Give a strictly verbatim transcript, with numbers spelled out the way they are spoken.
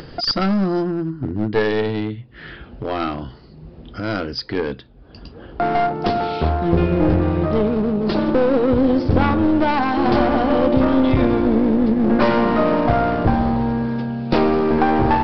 Someday. Wow, that is good. Waiting for somebody new.